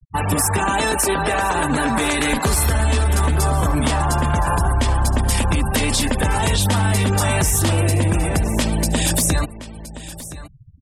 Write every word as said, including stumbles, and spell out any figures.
Отпускаю тебя на берегу, стою другом я, и ты читаешь мои мысли. Всем